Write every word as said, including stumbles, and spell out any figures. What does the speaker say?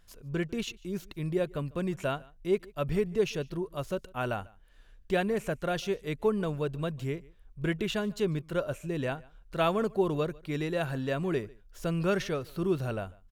British east India कंपनीचा एक अभेद्य शत्रू असत आला, त्याने सतराशे एकोणनव्वद मध्ये ब्रिटिशांचे मित्र असलेल्या त्रावणकोरवर केलेल्या हल्ल्यामुळे संघर्ष सुरू झाला.